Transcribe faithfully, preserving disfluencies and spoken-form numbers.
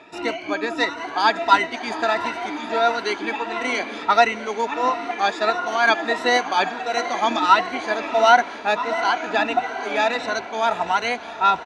इसके वजह से आज पार्टी की इस तरह की स्थिति जो है वो देखने को मिल रही है। अगर इन लोगों को शरद पवार अपने से बाजू करे तो हम आज भी शरद पवार के साथ जाने के लिए तैयार है। शरद पवार हमारे